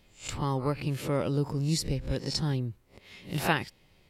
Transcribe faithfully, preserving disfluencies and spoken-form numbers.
while working for a local newspaper at the time. In fact,